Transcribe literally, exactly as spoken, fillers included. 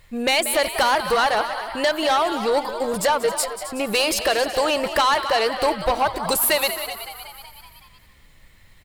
ਮੈਂ ਸਰਕਾਰ ਦੁਆਰਾ ਨਵਿਆਉਣਯੋਗ ਊਰਜਾ ਵਿੱਚ ਨਿਵੇਸ਼ ਕਰਨ ਤੋਂ ਇਨਕਾਰ ਕਰਨ ਤੋਂ ਬਹੁਤ ਗੁੱਸੇ ਵਿੱਚ